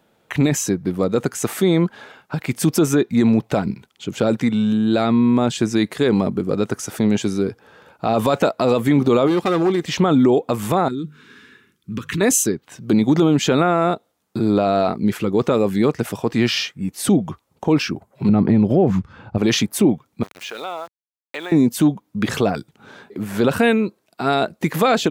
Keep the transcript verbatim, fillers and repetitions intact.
בכנסת, בוועדת הכספים, הקיצוץ הזה ימותן. עכשיו שאלתי למה שזה יקרה, מה בוועדת הכספים יש איזה אהבת הערבים גדולה, במיוחד אמרו לי, תשמע, לא, אבל בכנסת, בניגוד לממשלה, למפלגות הערביות לפחות יש ייצוג כלשהו, אמנם אין רוב, אבל יש ייצוג. בממשלה אין להם ייצוג בכלל, ולכן התקווה של